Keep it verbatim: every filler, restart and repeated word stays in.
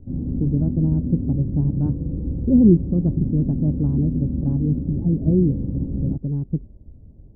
roku devatenáct set padesát dva. Jeho místo zachytil také plánek ve zprávě C I A z roku devatenáct set